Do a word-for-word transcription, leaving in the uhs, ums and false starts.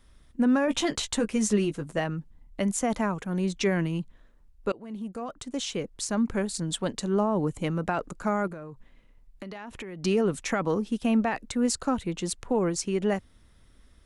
The merchant took his leave of them, and set out on his journey. But when he got to the ship, some persons went to law with him about the cargo, and after a deal of trouble he came back to his cottage as poor as he had left.